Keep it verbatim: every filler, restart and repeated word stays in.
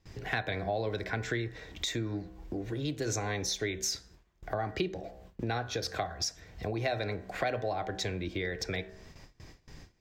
happening all over the country to redesign streets around people, not just cars. And we have an incredible opportunity here to make